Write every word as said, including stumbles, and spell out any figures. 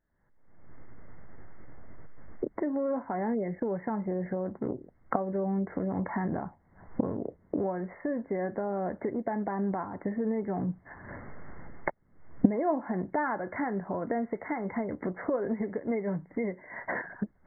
这部好像也是我上学的时候，就高中、初中看的。我我是觉得就一般般吧，就是那种没有很大的看头，但是看一看也不错的那个那种剧。